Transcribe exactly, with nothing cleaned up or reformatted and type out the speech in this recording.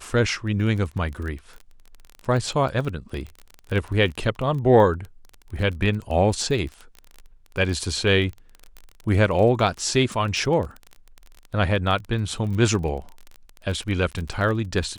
fresh renewing of my grief, for I saw evidently that if we had kept on board, we had been all safe. That is to say, we had all got safe on shore, and I had not been so miserable as to be left entirely destitute